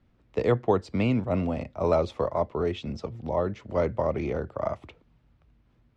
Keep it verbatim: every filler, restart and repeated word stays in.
The airport's main runway allows for operations of large, wide-body aircraft.